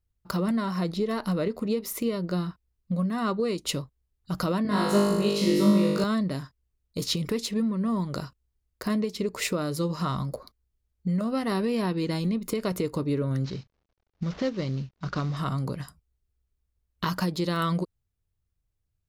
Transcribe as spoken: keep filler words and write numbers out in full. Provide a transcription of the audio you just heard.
akaba nahagira abarikurya ebisiyaga ngu nahabwekyo akaba naza kubiikiriza omu Uganda ekintu ekibi munonga kandi ekirikushwaza obuhangwa. Nobu arabe yabeire aine ebiteekateeko birungi, Museveni akamuhangura akagira ngu